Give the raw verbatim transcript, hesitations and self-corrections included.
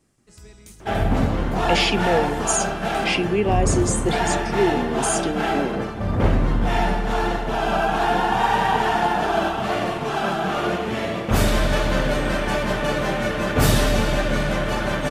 As she mourns, she realizes that his dream is still her.